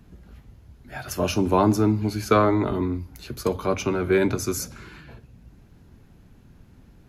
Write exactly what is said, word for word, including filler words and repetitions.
Ja, das war schon Wahnsinn, muss ich sagen. Ich habe es auch gerade schon erwähnt, dass es